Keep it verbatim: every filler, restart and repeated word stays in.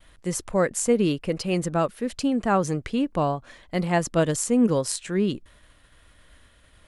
This port city contains about fifteen thousand people and has but a single street.